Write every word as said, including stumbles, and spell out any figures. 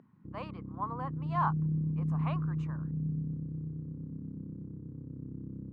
They didn't want to let me up. It's a handkercher.